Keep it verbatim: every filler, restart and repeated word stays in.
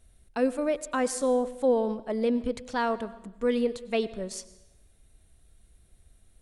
Over it I saw form a limpid cloud of the brilliant vapours.